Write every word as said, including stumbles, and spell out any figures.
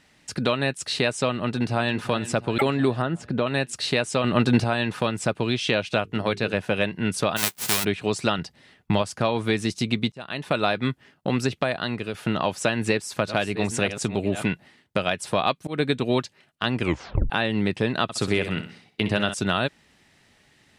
Donetsk, Cherson und in Teilen von Saporischschja, Luhansk, Donetsk, Cherson und in Teilen von Saporischschja starten heute Referenden zur Annexion durch Russland. Moskau will sich die Gebiete einverleiben, um sich bei Angriffen auf sein Selbstverteidigungsrecht zu berufen. Bereits vorab wurde gedroht, Angriffe mit allen Mitteln abzuwehren. International